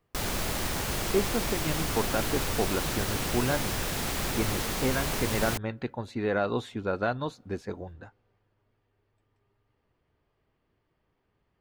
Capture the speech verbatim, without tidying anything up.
Estas tenían importantes poblaciones fulani, quienes eran generalmente considerados ciudadanos de segunda.